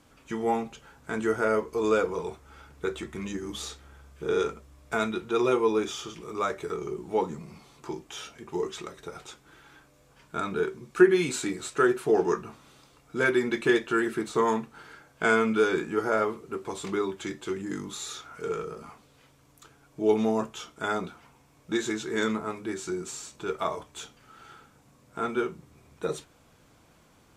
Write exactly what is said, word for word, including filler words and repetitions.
you want, and you have a level that you can use. Uh, and the level is like a volume put, it works like that. And uh, pretty easy, straightforward. L E D indicator if it's on, and uh, you have the possibility to use uh, Walmart, and this is in and this is the out. And uh, that's